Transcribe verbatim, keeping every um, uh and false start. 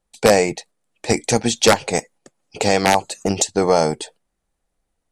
Spade picked up his jacket and came out into the road.